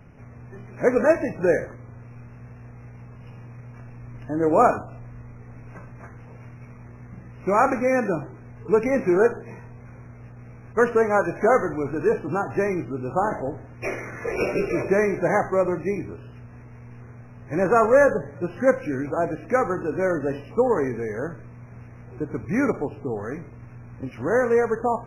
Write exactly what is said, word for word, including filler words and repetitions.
There's a message there. And there was. So I began to look into it. First thing I discovered was that this was not James the disciple. This was James, the half-brother of Jesus. And as I read the scriptures, I discovered that there is a story there that's a beautiful story. It's rarely ever talked